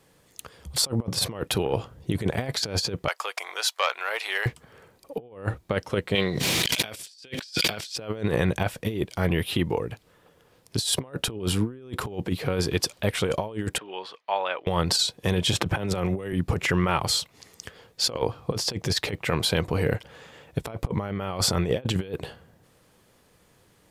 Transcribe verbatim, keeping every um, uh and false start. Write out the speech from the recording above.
Let's talk about the Smart Tool. You can access it by clicking this button right here, or by clicking F six, F seven, and F eight on your keyboard. The Smart Tool is really cool because it's actually all your tools all at once, and it just depends on where you put your mouse. So let's take this kick drum sample here. If I put my mouse on the edge of it,